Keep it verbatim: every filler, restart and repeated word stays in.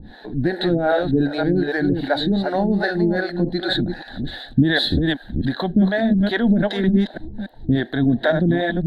dentro de, del nivel de legislación, no del nivel constitucional. Mire, mire, discúlpeme, quiero partir eh, preguntándole a los